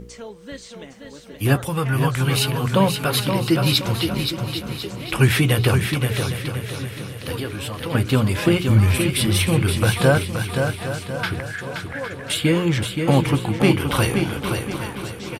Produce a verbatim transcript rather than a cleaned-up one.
Il a probablement duré si longtemps parce qu'il était discontinué, truffé d'interviews. La guerre de Cent Ans a été en effet une succession de batailles, batailles, sièges entrecoupés de trêves.